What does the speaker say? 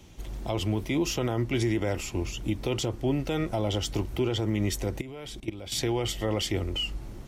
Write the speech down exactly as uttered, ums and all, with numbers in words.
Els motius són amplis i diversos, i tots apunten a les estructures administratives i les seues relacions.